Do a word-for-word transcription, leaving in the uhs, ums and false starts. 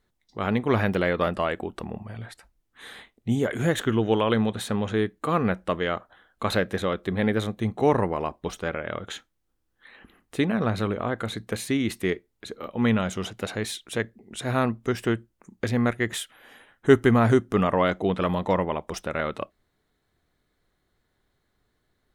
Vähän niin kuin lähentelee jotain taikuutta mun mielestä. Niin ja yhdeksänkymmentäluvulla oli muuten semmosia kannettavia kasettisoittimia, niitä sanottiin korvalappustereoiksi. Sinällään se oli aika sitten siisti ominaisuus, että se, se, sehän pystyy esimerkiksi hyppimään hyppynaroa ja kuuntelemaan korvalappustereoita.